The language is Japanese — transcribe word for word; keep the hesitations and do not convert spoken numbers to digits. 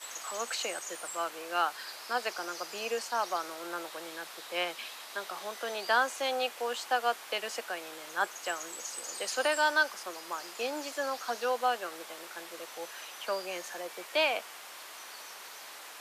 科学者やってたバービーがなぜかなんかビールサーバーの女の子になってて、なんか本当に男性にこう従ってる世界に、ね、なっちゃうんですよ。でそれがなんかそのまあ現実の過剰バージョンみたいな感じでこう表現されてて、